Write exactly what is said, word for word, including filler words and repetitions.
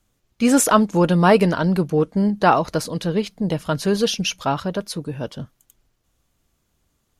Dieses Amt wurde Meigen angeboten, da auch das Unterrichten der französischen Sprache dazugehörte.